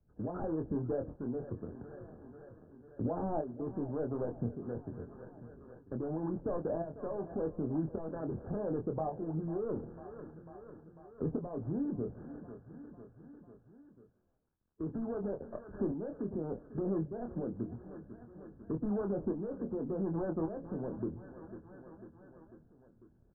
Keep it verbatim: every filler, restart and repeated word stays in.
Why is his death significant? Why is his resurrection significant? And then when we start to ask those questions, we start to understand it's about who he is. It's about Jesus. If he wasn't significant, then his death wouldn't be. If he wasn't significant, then his resurrection wouldn't be.